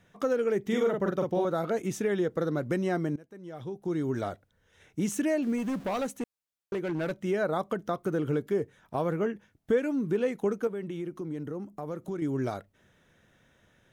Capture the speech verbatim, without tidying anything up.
தாக்குதல்களை தீவிரப்படுத்தப் போவதாக இஸ்ரேலிய பிரதமர் பென்யாமின் நெத்தன்யாஹூ கூறியுள்ளார். இஸ்ரேல் மீது பாலஸ்தீனியர்கள் நடத்திய ராக்கெட் தாக்குதல்களுக்கு அவர்கள் பெரும் விலை கொடுக்க வேண்டியிருக்கும் என்றும் அவர் கூறியுள்ளார்.